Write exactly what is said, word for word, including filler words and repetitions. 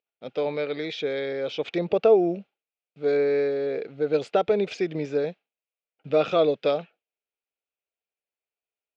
אתה אומר לי שהשופטים פה טעו, ו... וורסטאפן הפסיד מזה, ואכל אותה.